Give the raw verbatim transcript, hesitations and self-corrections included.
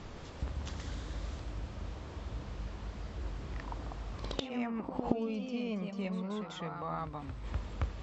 Чем хуй день, тем лучше бабам.